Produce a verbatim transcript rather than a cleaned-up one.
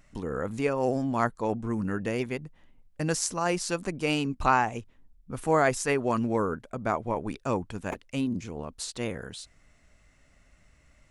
sampler of the old Marco Brunner, David, and a slice of the game pie before I say one word about what we owe to that angel upstairs.